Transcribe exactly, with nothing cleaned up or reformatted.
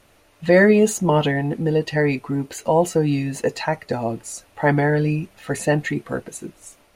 Various modern military groups also use attack dogs, primarily for sentry purposes.